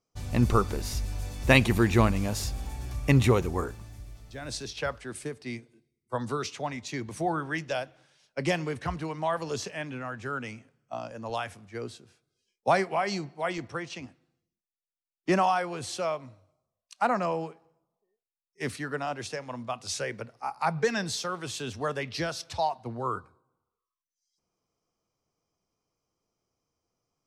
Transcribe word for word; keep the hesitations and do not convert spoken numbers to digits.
and purpose. Thank you for joining us. Enjoy the word. Genesis chapter fifty from verse twenty-two. Before we read that, again, we've come to a marvelous end in our journey uh, in the life of Joseph. Why, why, are you, why are you preaching it? You know, I was, um, I don't know if you're going to understand what I'm about to say, but I, I've been in services where they just taught the word.